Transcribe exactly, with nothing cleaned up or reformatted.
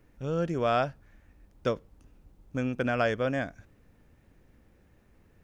เออดิวะแต่มึงเป็นอะไรเปล่าเนี่ย